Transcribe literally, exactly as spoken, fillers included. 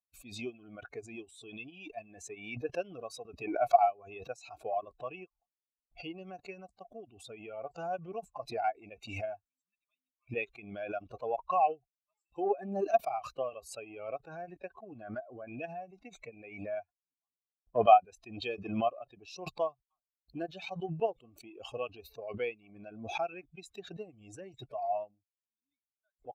التلفزيون المركزي الصيني أن سيدة رصدت الأفعى وهي تزحف على الطريق حينما كانت تقود سيارتها برفقة عائلتها، لكن ما لم تتوقعه هو أن الأفعى اختارت سيارتها لتكون مأوى لها لتلك الليلة. وبعد استنجاد المرأة بالشرطة، نجح ضباط في إخراج الثعبان من المحرك باستخدام زيت طعام.